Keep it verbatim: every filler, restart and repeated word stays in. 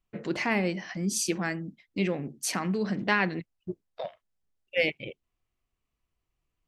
不太很喜欢那种强度很大的那种。对，